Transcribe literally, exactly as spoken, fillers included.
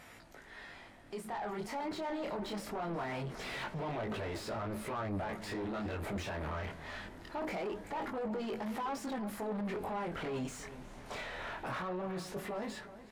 Is that a return journey or just one way? One way, please. I'm flying back to London from Shanghai. Okay, that will be one thousand four hundred kuai, please. Uh, how long is the flight?